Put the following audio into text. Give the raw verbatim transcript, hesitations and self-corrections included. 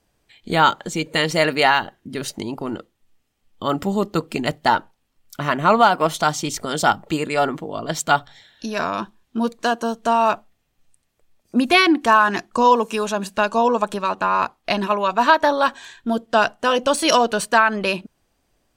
Ja sitten selviää just niin kuin on puhuttukin, että hän haluaa kostaa siskonsa Pirjon puolesta. Joo, mutta tota, mitenkään koulukiusaamista tai kouluväkivaltaa en halua vähätellä, mutta tämä oli tosi outo standi.